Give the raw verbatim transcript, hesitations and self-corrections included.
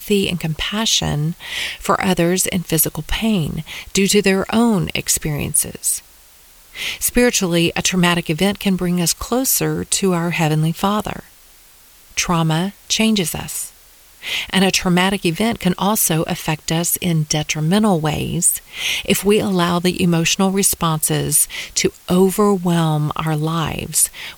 empathy and compassion for others in physical pain due to their own experiences. Spiritually, a traumatic event can bring us closer to our Heavenly Father. Trauma changes us, and a traumatic event can also affect us in detrimental ways if we allow the emotional responses to overwhelm our lives